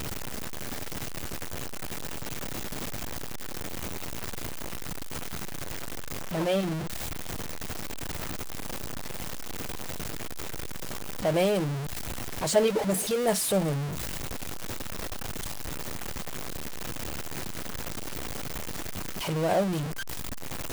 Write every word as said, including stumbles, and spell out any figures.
تمام تمام، عشان يبقوا ماسكين نفسهم. حلوة قوي.